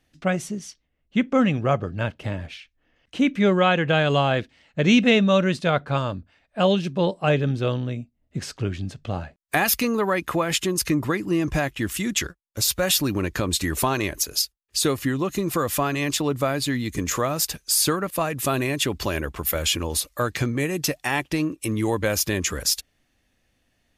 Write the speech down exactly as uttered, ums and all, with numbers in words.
prices, you're burning rubber, not cash. Keep your ride or die alive at ebay motors dot com. Eligible items only. Exclusions apply. Asking the right questions can greatly impact your future, especially when it comes to your finances. So if you're looking for a financial advisor you can trust, certified financial planner professionals are committed to acting in your best interest.